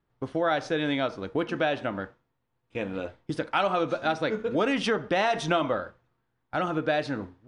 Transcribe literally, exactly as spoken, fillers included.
before I said anything else, I was like, what's your badge number? Canada. He's like, I don't have a badge. I was like, what is your badge number? I don't have a badge number.